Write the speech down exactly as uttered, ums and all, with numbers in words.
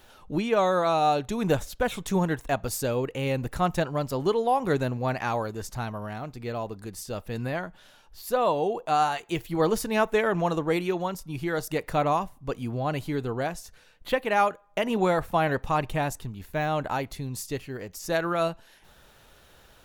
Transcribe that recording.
We are uh, doing the special two hundredth episode, and the content runs a little longer than one hour this time around to get all the good stuff in there. So uh, if you are listening out there in one of the radio ones and you hear us get cut off, but you want to hear the rest, check it out anywhere finer podcasts can be found, iTunes, Stitcher, et cetera.